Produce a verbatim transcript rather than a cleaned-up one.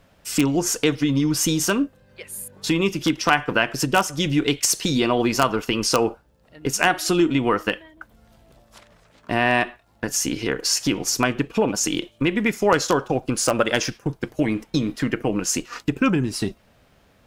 fills every new season. Yes. So you need to keep track of that, because it does give you X P and all these other things, so it's absolutely worth it. Uh, let's see here. Skills. My diplomacy. Maybe before I start talking to somebody, I should put the point into diplomacy. Diplomacy.